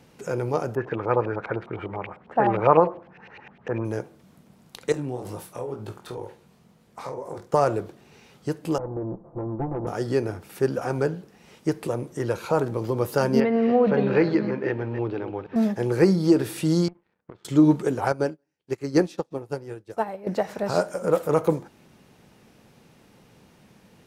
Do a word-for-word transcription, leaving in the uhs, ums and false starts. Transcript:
أنا ما أديت الغرض اللي قالت كل مرة. طيب. الغرض إن الموظف أو الدكتور أو الطالب يطلع من منظومة معينة في العمل، يطلع إلى خارج منظومة ثانية، من مود فنغير من إيه من مود إلى مود، نغير في أسلوب العمل لكي ينشط مرة ثانية يرجع. صحيح، يرجع فريش. رقم